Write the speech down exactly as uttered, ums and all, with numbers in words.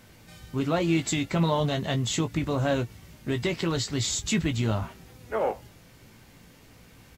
We'd like you to come along and, and show people how ridiculously stupid you are. No.